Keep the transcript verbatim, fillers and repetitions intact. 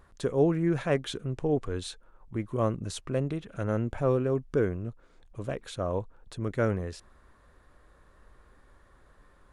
To all you hags and paupers we grant the splendid and unparalleled boon of exile to Magones.